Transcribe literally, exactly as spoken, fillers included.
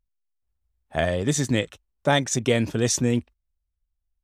Hey, this is Nick. Thanks again for listening.